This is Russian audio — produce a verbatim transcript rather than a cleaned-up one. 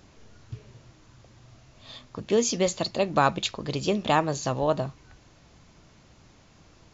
купил себе стартрек бабочку градин прямо с завода